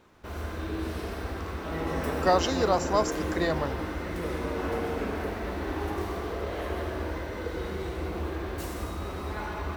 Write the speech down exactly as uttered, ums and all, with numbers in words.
покажи ярославский кремль